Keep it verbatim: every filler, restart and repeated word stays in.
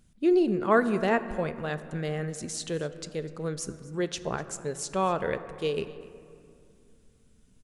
You needn't argue that point, laughed the man as he stood up to get a glimpse of the rich blacksmith's daughter at the gate.